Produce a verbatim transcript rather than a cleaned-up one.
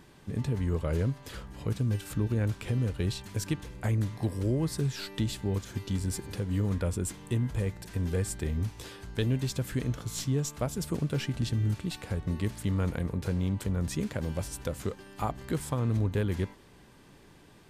Interviewreihe. Heute mit Florian Kemmerich. Es gibt ein großes Stichwort für dieses Interview und das ist Impact Investing. Wenn du dich dafür interessierst, was es für unterschiedliche Möglichkeiten gibt, wie man ein Unternehmen finanzieren kann und was es dafür abgefahrene Modelle gibt,